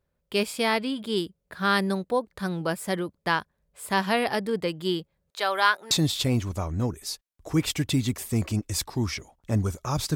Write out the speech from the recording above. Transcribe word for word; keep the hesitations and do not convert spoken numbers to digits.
ꯀꯦꯁ꯭ꯌꯔꯤꯒꯤ ꯈꯥ ꯅꯣꯡꯄꯣꯛ ꯊꯪꯕ ꯁꯔꯨꯛꯇ ꯁꯍꯔ ꯑꯗꯨꯗꯒꯤ ꯆꯥꯎꯔꯥꯛꯅ